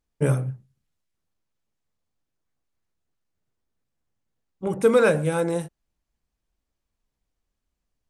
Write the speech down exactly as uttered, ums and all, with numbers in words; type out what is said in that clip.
Yani muhtemelen yani